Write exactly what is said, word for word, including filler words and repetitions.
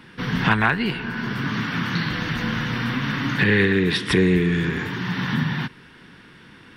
a nadie. Este